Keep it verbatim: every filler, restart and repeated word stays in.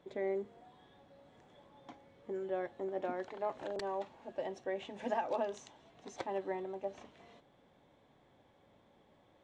Turn in the dark. In the dark. I don't really know what the inspiration for that was. Just kind of random, I guess.